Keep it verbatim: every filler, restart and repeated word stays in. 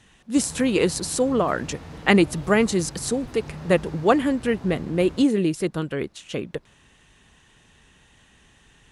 This tree is so large, and its branches so thick that one hundred men may easily sit under its shade.